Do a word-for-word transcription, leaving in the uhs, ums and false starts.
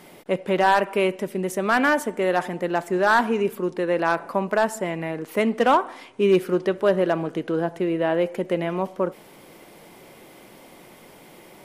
Esperar que este fin de semana se quede la gente en la ciudad y disfrute de las compras en el centro y disfrute pues de la multitud de actividades que tenemos. Porque